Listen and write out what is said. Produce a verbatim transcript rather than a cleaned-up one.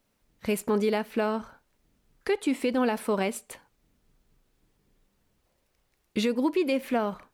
répondit la flore. Que tu fais dans la forest ? Je groupis des flores,